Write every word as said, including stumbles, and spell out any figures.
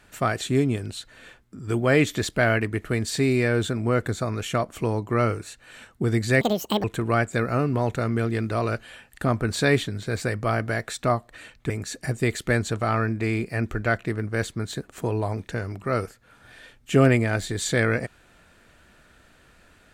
fights unions, the wage disparity between C E Os and workers on the shop floor grows, with executives able to write their own multi-million dollar compensations as they buy back stock at the expense of R and D and productive investments for long-term growth. Joining us is Sarah